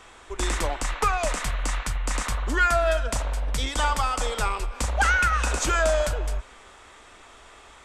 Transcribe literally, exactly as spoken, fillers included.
Put this on. Boom! Red in a Babylon.